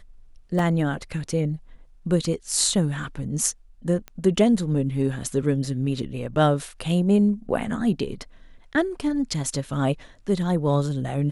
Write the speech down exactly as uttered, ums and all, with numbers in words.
Lanyard cut in. "But it so happens that the gentleman who has the rooms immediately above came in when I did, and can testify that I was alone